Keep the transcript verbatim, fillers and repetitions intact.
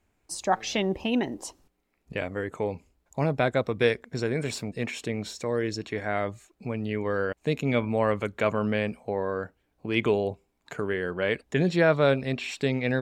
construction payment. Yeah, very cool. I want to back up a bit because I think there's some interesting stories that you have when you were thinking of more of a government or legal career, right? Didn't you have an interesting interview